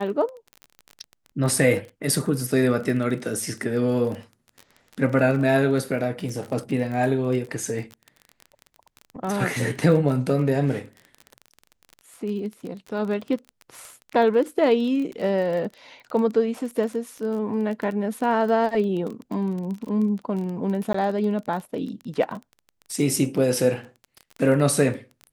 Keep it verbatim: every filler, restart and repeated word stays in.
¿Algo? No sé, eso justo estoy debatiendo ahorita, si es que debo prepararme algo, esperar a que mis papás pidan algo, yo qué sé. Ah, Porque ok. tengo un montón de hambre. Sí, es cierto. A ver, yo s- tal vez de ahí, eh, como tú dices, te haces uh, una carne asada y un, un- con una ensalada y una pasta y, y ya. Sí, sí, puede ser. Pero no sé.